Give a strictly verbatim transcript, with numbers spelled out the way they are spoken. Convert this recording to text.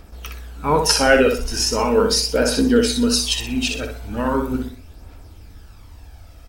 Outside of these hours, passengers must change at Norwood.